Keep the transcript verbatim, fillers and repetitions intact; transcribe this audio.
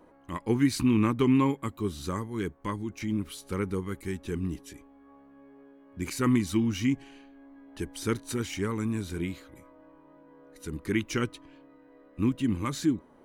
a ovisnú nado mnou ako závoje pavučín v stredovekej temnici. Dých sa mi zúži, teb srdce šialene zrýchli. Chcem kričať, nútim hlasivku,